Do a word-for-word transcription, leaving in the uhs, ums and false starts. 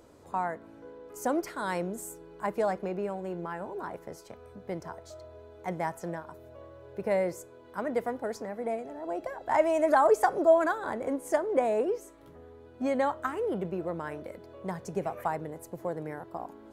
part. Sometimes I feel like maybe only my own life has been touched, and that's enough, because I'm a different person every day that I wake up. I mean, there's always something going on, and some days, you know, I need to be reminded not to give up five minutes before the miracle.